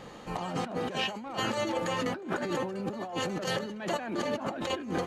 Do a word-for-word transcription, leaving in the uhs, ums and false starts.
Ancak yaşamak kırk yıl boyunun altında sürünmekten daha üstündür.